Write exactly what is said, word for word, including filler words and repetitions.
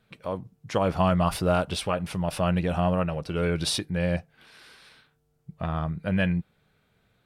I drove home after that, just waiting for my phone to get home. I don't know what to do. I'm just sitting there. Um, and then